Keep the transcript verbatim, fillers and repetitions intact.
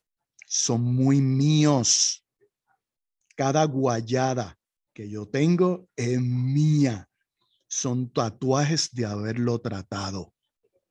son muy míos. Cada guayada que yo tengo es mía. Son tatuajes de haberlo tratado.